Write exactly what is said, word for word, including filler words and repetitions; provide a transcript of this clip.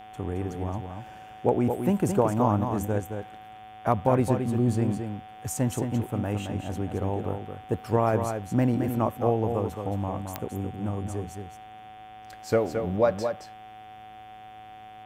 to read as well. What we think is going on is that our bodies are losing essential information as we get older that drives many, if not all, of those hallmarks that we know exist. So what